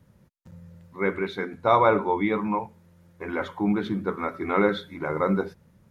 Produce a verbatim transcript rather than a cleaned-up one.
Representaba el gobierno en las cumbres internacionales y las grandes